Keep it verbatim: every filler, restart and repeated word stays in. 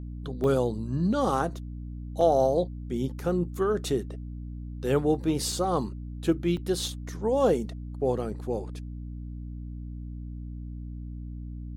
will not all be converted. There will be some to be destroyed, quote unquote.